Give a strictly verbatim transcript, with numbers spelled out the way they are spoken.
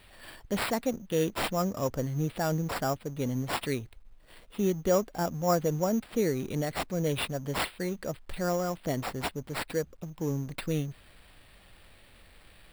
The second gate swung open, and he found himself again in the street. He had built up more than one theory in explanation of this freak of parallel fences with the strip of gloom between.